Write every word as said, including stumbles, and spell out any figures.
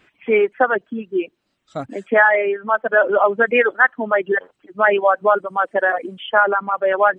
چې سبا کیږي چې ما سره او زه ډیر غټ امید لرم چې ما یو وادوال به ما سره ان شاء الله ما به یوازې